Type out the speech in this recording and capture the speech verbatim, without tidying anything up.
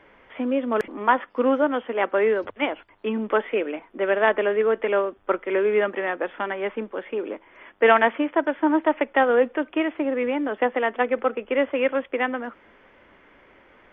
Sí mismo, más crudo no se le ha podido poner. Imposible, de verdad, te lo digo te lo porque lo he vivido en primera persona y es imposible. Pero aún así esta persona está afectado. Héctor quiere seguir viviendo, se hace el atraque porque quiere seguir respirando mejor.